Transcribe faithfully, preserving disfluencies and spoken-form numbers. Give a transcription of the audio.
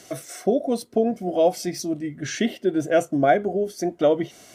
Fokuspunkt, worauf sich so die Geschichte des ersten Mai beruft, sind, glaube ich,